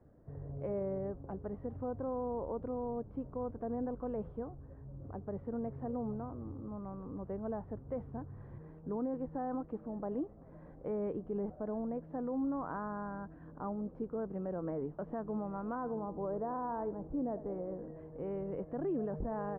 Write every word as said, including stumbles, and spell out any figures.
Eh, al parecer fue otro, otro chico también del colegio, al parecer un exalumno, no, no, no tengo la certeza. Lo único que sabemos es que fue un balín eh, y que le disparó un exalumno a, a un chico de primero medio. O sea, como mamá, como apoderada, imagínate, eh, es terrible, o sea...